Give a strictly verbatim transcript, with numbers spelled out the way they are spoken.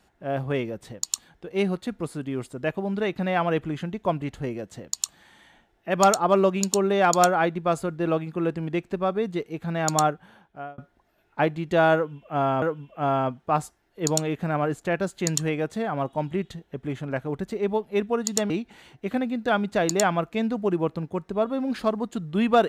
হয়ে গেছে। তো এই হচ্ছে প্রসিডিউরসটা। দেখো বন্ধুরা এখানে আমার অ্যাপ্লিকেশনটি কমপ্লিট হয়ে গেছে। এবার আবার লগ ইন করলে, আবার আইডি পাসওয়ার্ড দিয়ে লগ ইন করলে তুমি দেখতে পাবে যে এখানে আমার আইডিটার পাস এবং এখানে আমার স্ট্যাটাস চেঞ্জ হয়ে গেছে, আমার কমপ্লিট অ্যাপ্লিকেশন লেখা উঠেছে। এবং এরপরে যদি আমি এখানে কিন্তু আমি চাইলে আমার কেন্দ্র পরিবর্তন করতে পারবো এবং সর্বোচ্চ দুইবার